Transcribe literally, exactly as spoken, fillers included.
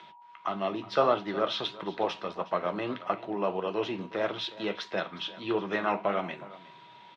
Analitza les diverses propostes de pagament a col·laboradors interns i externs i ordena el pagament.